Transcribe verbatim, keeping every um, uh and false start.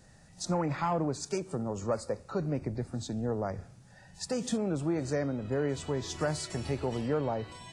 It's knowing how to escape from those ruts that could make a difference in your life. Stay tuned as we examine the various ways stress can take over your life